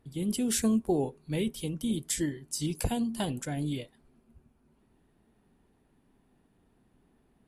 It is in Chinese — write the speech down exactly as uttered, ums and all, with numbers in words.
研究生部煤田地质及勘探专业。